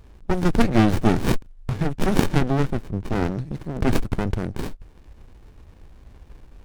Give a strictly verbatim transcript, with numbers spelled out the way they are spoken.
Well, the thing is this. I have just had a letter from John. He can get the content.